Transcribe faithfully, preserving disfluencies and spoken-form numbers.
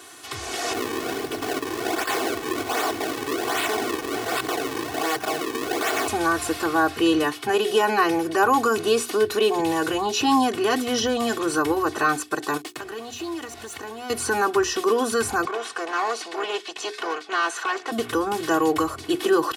семнадцатого апреля на региональных дорогах действуют временные ограничения для движения грузового транспорта. Ограничения распространяются на больше груза с нагрузкой на ось более пяти тонн на асфальтобетонных дорогах и трех